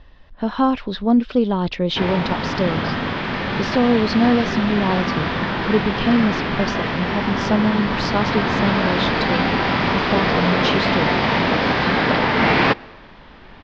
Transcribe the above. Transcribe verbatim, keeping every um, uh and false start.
Her heart was wonderfully lighter as she went upstairs. The sorrow was no less in reality, but it became less oppressive from having someone in precisely the same relation to her as that on which she stood.